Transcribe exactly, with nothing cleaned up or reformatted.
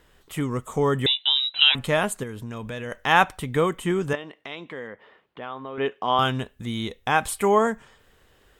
To record your podcast, there's no better app to go to than Anchor. Download it on the App Store.